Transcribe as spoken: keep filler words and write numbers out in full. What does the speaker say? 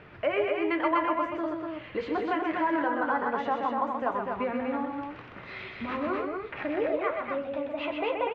ايه من اول أغسطس. ليش ما سمعتي خاله لما قال انا شايفه مصري عم تبيع منه؟ ماما خليني احضر كنزة حبيتك.